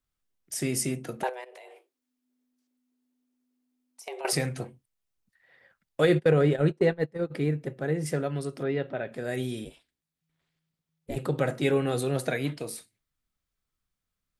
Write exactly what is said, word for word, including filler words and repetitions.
Sí, sí, totalmente. Cien por ciento. Oye, pero oye, ahorita ya me tengo que ir. ¿Te parece si hablamos otro día para quedar y, y compartir unos, unos traguitos?